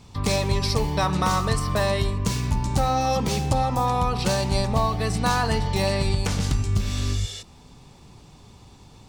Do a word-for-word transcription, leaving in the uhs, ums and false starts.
Kiedy szukam mamy swej, to mi pomoże, nie mogę znaleźć jej.